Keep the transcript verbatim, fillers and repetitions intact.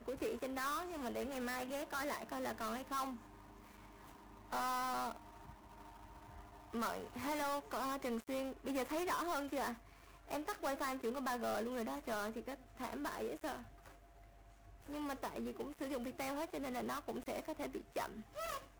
của chị trên đó, nhưng mà để ngày mai ghé coi lại coi là còn hay không. uh, mọi hello uh, Trần Xuyên, bây giờ thấy rõ hơn chưa ạ? Em tắt wifi em chuyển qua ba G luôn rồi đó. Trời ơi, thì cái thảm bại dễ sợ. Nhưng mà tại vì cũng sử dụng Viettel hết cho nên là nó cũng sẽ có thể bị chậm.